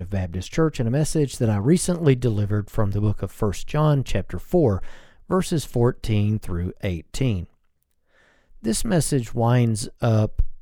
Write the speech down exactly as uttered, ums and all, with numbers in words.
Baptist Church in a message that I recently delivered from the book of First John chapter four, verses fourteen through eighteen. This message winds up